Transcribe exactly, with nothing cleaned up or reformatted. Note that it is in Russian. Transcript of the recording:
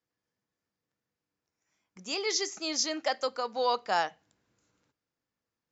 где лежит снежинка тока бока